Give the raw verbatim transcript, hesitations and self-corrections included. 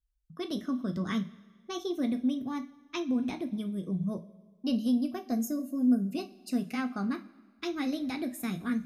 quyết định không khởi tố anh. Ngay khi vừa được minh oan, anh vốn đã được nhiều người ủng hộ. Điển hình như Quách Tuấn Du vui mừng viết trời cao có mắt, anh Hoài Linh đã được giải oan.